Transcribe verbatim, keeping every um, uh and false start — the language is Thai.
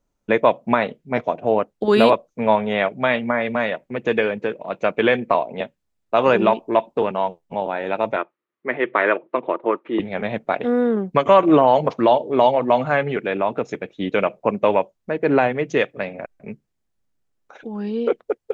เล็กบอกไม่ไม่ขอโทษอุ๊ยแล้วแบบงอแงไม่ไม่ไม่อะไม่จะเดินจะออกจะไปเล่นต่ออย่างเงี้ยแล้วก็เลยอุ๊ยล็อกล็อกตัวน้องเอาไว้แล้วก็แบบไม่ให้ไปแล้วบอกต้องขอโทษพี่งั้นไม่ให้ไปอืมมันก็ร้องแบบร้องร้องร้องไห้ไม่หยุดเลยร้องเกือบสิบนาทีจนแบบคนโตแบบไม่เป็นไรไม่เจ็บอะไรอย่างเงี้ยอุ๊ย